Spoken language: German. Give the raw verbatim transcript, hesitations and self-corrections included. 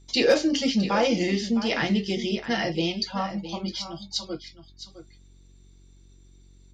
Die öffentlichen Beihilfen, die einige Redner erwähnt haben, komme ich noch zurück.